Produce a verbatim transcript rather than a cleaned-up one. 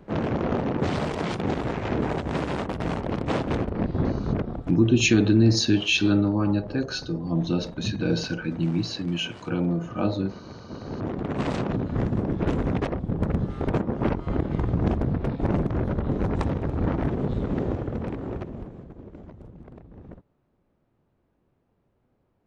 Будучи одиницею членування тексту, абзац посідає середнє місце між окремою фразою